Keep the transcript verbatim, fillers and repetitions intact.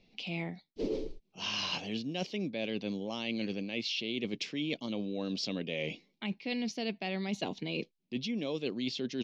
care. Ah, there's nothing better than lying under the nice shade of a tree on a warm summer day. I couldn't have said it better myself, Nate. Did you know that researchers